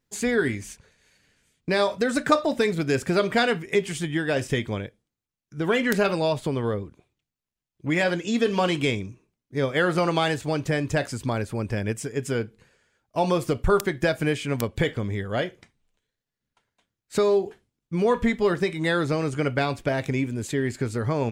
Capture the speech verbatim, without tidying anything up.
series. Now, there's a couple things with this because I'm kind of interested in your guys' take on it. The Rangers haven't lost on the road. We have an even money game. You know, Arizona minus one ten, Texas minus one ten. It's it's a almost a perfect definition of a pick'em here, right? So more people are thinking Arizona's going to bounce back and even the series because they're home.